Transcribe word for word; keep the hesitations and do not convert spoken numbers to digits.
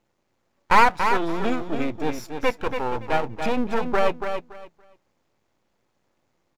Absolutely despicable that gingerbread